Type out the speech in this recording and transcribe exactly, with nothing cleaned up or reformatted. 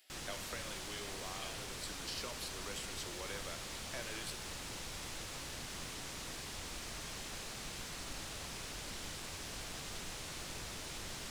how friendly we all are, whether it's in the shops, the restaurants or whatever, and it is